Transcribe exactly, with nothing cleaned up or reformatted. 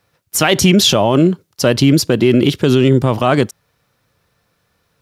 zwei Teams schauen. Zwei Teams, bei denen ich persönlich ein paar Fragezeichen